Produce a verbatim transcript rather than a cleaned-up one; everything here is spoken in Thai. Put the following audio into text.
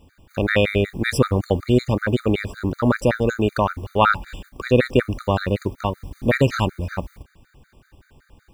แต่ในในส่วนของผมที่ทำหน้าที่ตรงนี้ผมต้องมาแจ้งเรื่องนี้ก่อนเพราะว่าจะได้เตรียมตัวได้ถูกต้องได้ทันนะครับ